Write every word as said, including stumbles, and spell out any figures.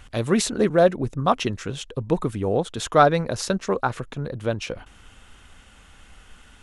I have recently read with much interest a book of yours describing a Central African adventure.